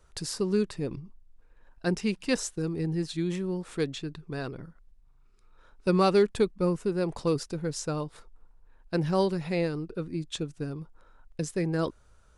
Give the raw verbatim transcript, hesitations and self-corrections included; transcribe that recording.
to salute him, and he kissed them in his usual frigid manner. The mother took both of them close to herself and held a hand of each of them as they knelt